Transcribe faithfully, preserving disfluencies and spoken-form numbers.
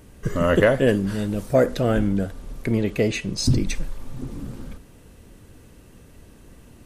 Okay. and, and a part-time uh, communications teacher.